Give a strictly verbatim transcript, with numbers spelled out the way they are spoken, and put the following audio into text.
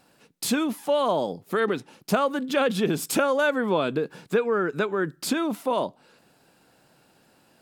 too full for everyone. Tell the judges, tell everyone that we're, that we're too full.